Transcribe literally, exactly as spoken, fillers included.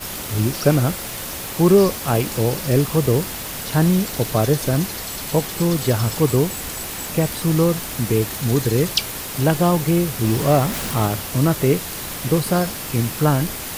ᱦᱩᱭᱩᱜ ᱠᱟᱱᱟ ᱯᱩᱨᱟᱹ ᱟᱭ ᱳ ᱮᱞ ᱠᱚᱫᱚ ᱪᱷᱟᱹᱱᱤ ᱚᱯᱟᱨᱮᱥᱚᱱ ᱚᱠᱛᱚ ᱡᱟᱦᱟᱸ ᱠᱚᱫᱚ ᱠᱮᱯᱥᱩᱞᱚᱨ ᱵᱮᱜᱽ ᱢᱩᱫᱽᱨᱮ ᱞᱟᱜᱟᱣ ᱜᱮ ᱦᱩᱭᱩᱜᱼᱟ ᱟᱨ ᱚᱱᱟᱛᱮ ᱫᱚᱥᱟᱨ ᱤᱢᱯᱞᱟᱱᱴ